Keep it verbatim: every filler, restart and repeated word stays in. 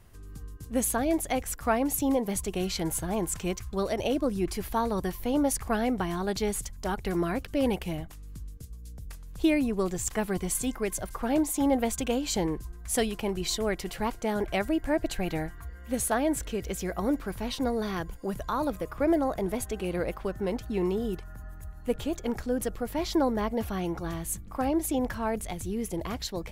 The ScienceX Crime Scene Investigation Science Kit will enable you to follow the famous crime biologist Doctor Mark Benecke. Here you will discover the secrets of crime scene investigation, so you can be sure to track down every perpetrator. The Science Kit is your own professional lab with all of the criminal investigator equipment you need. The kit includes a professional magnifying glass, crime scene cards as used in actual